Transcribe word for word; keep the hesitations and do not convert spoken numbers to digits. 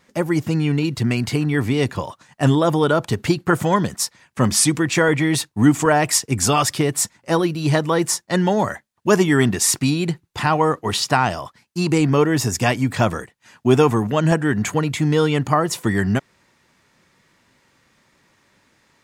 Everything you need to maintain your vehicle and level it up to peak performance, from superchargers, roof racks, exhaust kits, L E D headlights, and more. Whether you're into speed, power, or style, eBay Motors has got you covered. With over one hundred twenty-two million parts for your... No-